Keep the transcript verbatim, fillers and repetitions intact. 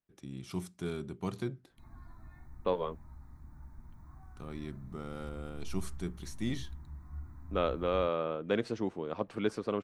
دلوقتي شفت ديبارتد؟ طبعا. طيب، آه، شفت برستيج؟ لا، ده ده نفسي اشوفه، احطه في الليسته بس انا